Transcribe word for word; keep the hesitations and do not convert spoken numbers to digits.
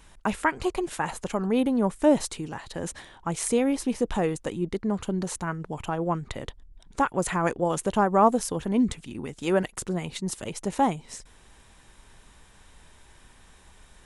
I frankly confess that on reading your first two letters, I seriously supposed that you did not understand what I wanted. That was how it was that I rather sought an interview with you and explanations face to face.